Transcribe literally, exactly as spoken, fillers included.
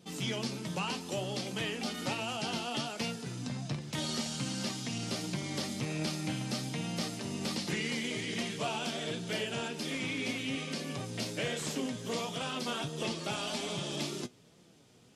Va a comenzar. Viva el penalti, es un programa total.